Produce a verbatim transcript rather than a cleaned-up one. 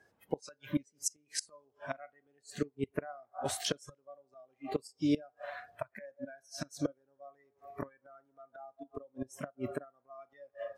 v posledních měsících jsou rady ministrů vnitra ostře sledovanou záležitostí a také dnes jsme věnovali projednání mandátu pro ministra vnitra na vládě